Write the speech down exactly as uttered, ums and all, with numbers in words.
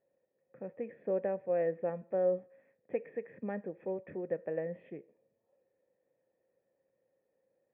Caustic soda, for example, takes six months to flow through the balance sheet.